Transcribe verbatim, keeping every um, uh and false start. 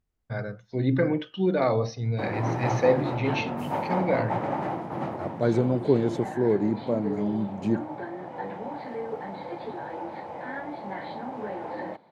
Cara, Floripa é muito plural, assim, né? Rece- Recebe gente de tudo que é lugar. Rapaz, eu não conheço Floripa, não, de